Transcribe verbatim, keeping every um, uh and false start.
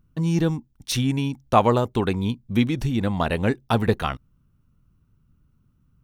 ആഞ്ഞീരം, ചീനി, തവള തുടങ്ങി വിവിധയിനം മരങ്ങൾ അവിടെ കാണാം